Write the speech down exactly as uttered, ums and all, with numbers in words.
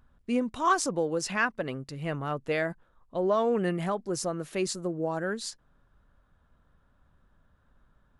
The impossible was happening to him out there, alone and helpless on the face of the waters.